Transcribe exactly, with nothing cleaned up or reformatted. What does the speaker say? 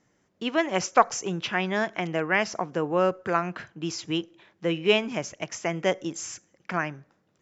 even as stocks in China and the rest of the world plunged this week the yuan has extended its climb